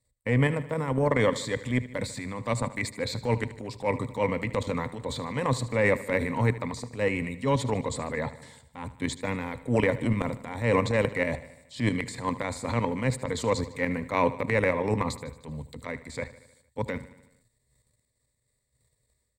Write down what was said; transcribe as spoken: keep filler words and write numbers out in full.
Ei mennä tänään Warriorsiin ja Clippersiin, ne on tasapisteissä kolmekymmentäkuusi kolmekymmentäkolme vitosena ja kutosena menossa playoffeihin ohittamassa play-inin, jos runkosarja päättyisi tänään. Kuulijat ymmärtää, heillä on selkeä syy, miksi he on tässä. Hän on ollut mestarisuosikki ennen kautta, vielä ei olla lunastettu, mutta kaikki se poten...